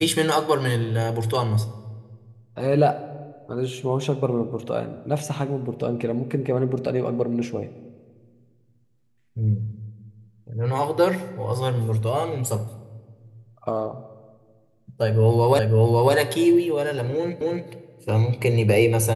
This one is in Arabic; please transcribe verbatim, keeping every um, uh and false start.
مفيش منه اكبر من البرتقال مثلا؟ آه لا، معلش ما هوش اكبر من البرتقال، نفس حجم البرتقال كده، ممكن كمان البرتقال يبقى اكبر منه شويه. مم. لونه اخضر واصغر من البرتقال ومسكر. اه. طيب هو ولا طيب هو ولا كيوي ولا ليمون، فممكن يبقى ايه مثلا؟